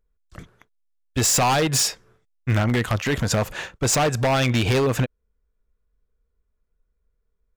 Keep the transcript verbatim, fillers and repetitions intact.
besides, I'm going to contradict myself, besides buying the Halo Infinite